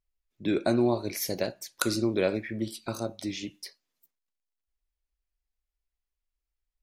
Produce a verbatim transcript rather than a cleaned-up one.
de Anouar el-Sadat, président de la République arabe d'Égypte.